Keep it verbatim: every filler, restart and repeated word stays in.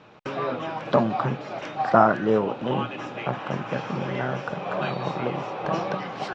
Tongkhat tlah lio le a ka bia naak kha lei taktak a si.